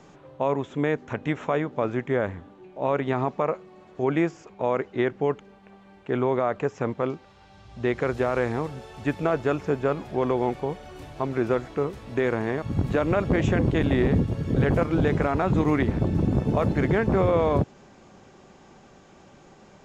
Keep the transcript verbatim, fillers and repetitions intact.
और उसमें पैंतीस पॉजिटिव आए और यहाँ पर पुलिस और एयरपोर्ट के लोग आके सैंपल देकर जा रहे हैं और जितना जल्द से जल्द वो लोगों को हम रिज़ल्ट दे रहे हैं। जनरल पेशेंट के लिए लेटर लेकर आना ज़रूरी है और प्रेग्नेंट